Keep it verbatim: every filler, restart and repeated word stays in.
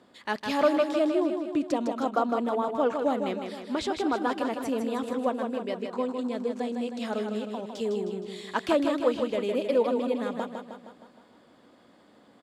Kĩharo-inĩ kĩu Peter Mũkaba mwena wa Paul Kwane macoke mathake na timu ya bũrũri wa Namibia thikũ inya thutha-inĩ kĩharo-inĩ o kĩu. Kenya kwa ihinda rĩrĩ ĩrũgamĩrĩire namba